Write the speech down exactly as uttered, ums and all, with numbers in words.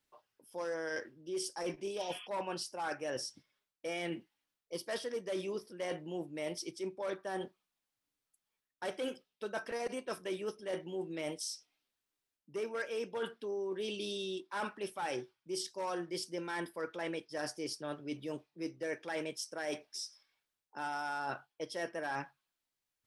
for this idea of common struggles, and especially the youth-led movements. It's important, I think, to the credit of the youth-led movements, they were able to really amplify this call, this demand for climate justice, not with yung, with their climate strikes, uh, et cetera.